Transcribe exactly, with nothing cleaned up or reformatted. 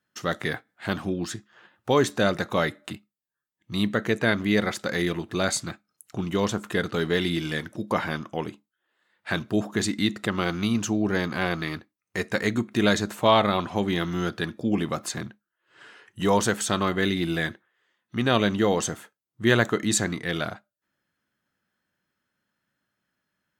väkeä, hän huusi. Pois täältä kaikki. Niinpä ketään vierasta ei ollut läsnä, kun Joosef kertoi veljilleen, kuka hän oli. Hän puhkesi itkemään niin suureen ääneen, että egyptiläiset Faaraon hovia myöten kuulivat sen. Joosef sanoi veljilleen, minä olen Joosef, vieläkö isäni elää?